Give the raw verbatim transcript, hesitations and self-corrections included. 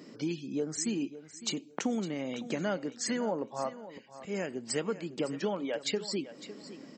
di yangsi chitung ne yana ge tseol pha pheya ge zebadi gamjol ya chepsi